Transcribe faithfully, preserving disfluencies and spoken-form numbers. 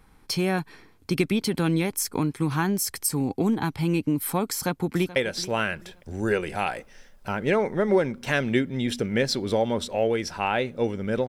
Ter die Gebiete Donetsk und Luhansk zu unabhängigen Volksrepubliken. Made a slant really high. Um, you know, remember when Cam Newton used to miss? It was almost always high over the middle.